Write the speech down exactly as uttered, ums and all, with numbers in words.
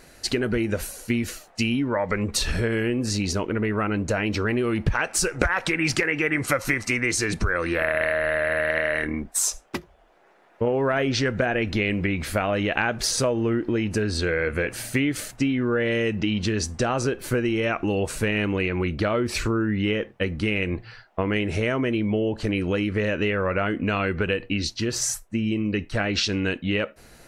It's going to be the fifty. Robin turns. He's not going to be running danger anyway. He pats it back and he's going to get him for fifty. This is brilliant. Or raise your bat again, big fella. You absolutely deserve it. fifty red. He just does it for the Outlaw family. And we go through yet again. I mean, how many more can he leave out there? I don't know. But it is just the indication that, yep,